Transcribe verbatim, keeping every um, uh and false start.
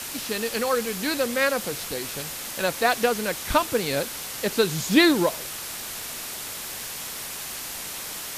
in order to do the manifestation, and if that doesn't accompany it, it's a zero.